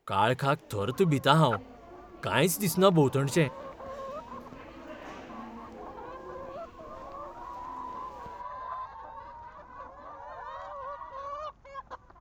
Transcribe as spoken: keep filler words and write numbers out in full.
काळखाक थर्त भितां हांव, कांयच दिसना भोंवतणचें.